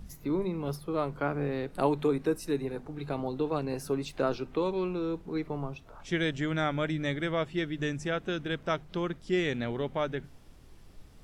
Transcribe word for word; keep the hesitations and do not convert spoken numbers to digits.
chestiuni, în măsura în care autoritățile din Republica Moldova ne solicită ajutorul, îi vom ajuta. Și regiunea Mării Negre va fi evidențiată drept actor cheie în Europa de